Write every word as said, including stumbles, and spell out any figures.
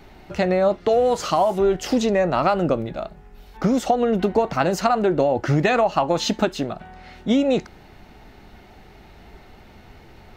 해내어 또 사업을 추진해 나가는 겁니다. 그 소문을 듣고 다른 사람들도 그대로 하고 싶었지만 이미